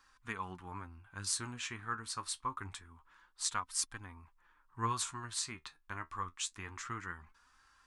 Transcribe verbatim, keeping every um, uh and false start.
The old woman, as soon as she heard herself spoken to, stopped spinning, rose from her seat, and approached the intruder.